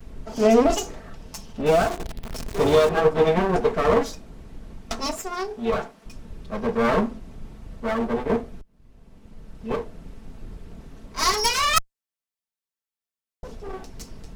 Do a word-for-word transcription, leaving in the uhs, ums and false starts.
Yes. Yeah. Can you add more vinegar with the colors? This one? Yeah. Add the brown. Brown vinegar. Yep.